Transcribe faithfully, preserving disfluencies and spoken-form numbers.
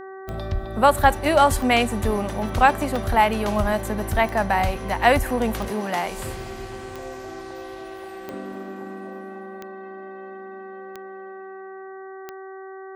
Wat gaat u als gemeente doen om praktisch opgeleide jongeren te betrekken bij de uitvoering van uw beleid?